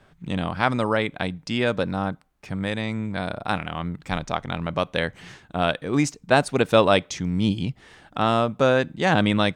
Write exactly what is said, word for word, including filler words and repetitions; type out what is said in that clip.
you know, having the right idea but not committing. Uh, I don't know. I'm kind of talking out of my butt there. Uh, at least that's what it felt like to me. Uh, but yeah, I mean, like